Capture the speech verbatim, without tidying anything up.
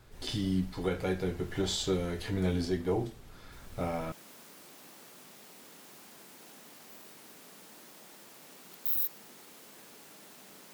qui pourraient être un peu plus euh, criminalisés que d'autres. Euh...